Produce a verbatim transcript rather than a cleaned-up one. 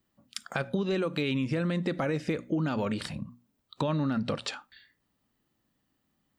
acude lo que inicialmente parece un aborigen, con una antorcha.